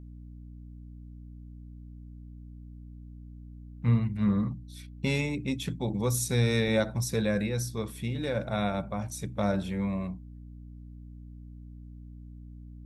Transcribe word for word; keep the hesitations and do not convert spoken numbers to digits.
Uhum. E, e, tipo, você aconselharia a sua filha a participar de um